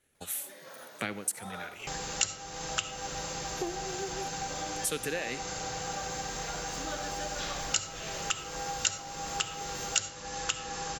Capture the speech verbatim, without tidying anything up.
by what's coming out of here. So today,